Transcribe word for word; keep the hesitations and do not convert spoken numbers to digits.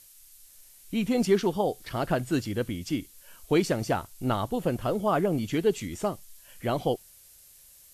一天结束后，查看自己的笔记，回想下哪部分谈话让你觉得沮丧，然后